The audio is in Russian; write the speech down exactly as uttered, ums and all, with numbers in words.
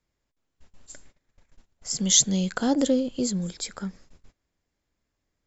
смешные кадры из мультика